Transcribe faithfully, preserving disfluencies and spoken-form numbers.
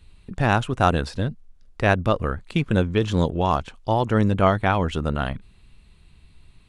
It passed without incident, Dad Butler keeping a vigilant watch all during the dark hours of the night.